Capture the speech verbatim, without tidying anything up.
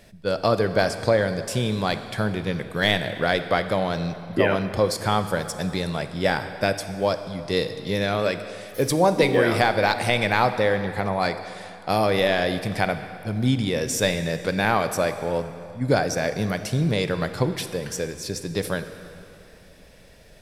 the other best player on the team like turned it into granite, right? By going going yeah. post conference and being like, yeah, that's what you did. You know, like it's one thing yeah. where you have it hanging out there and you're kind of like, oh yeah, you can kind of, the media is saying it, but now it's like, well, you guys, and my teammate or my coach thinks that it's just a different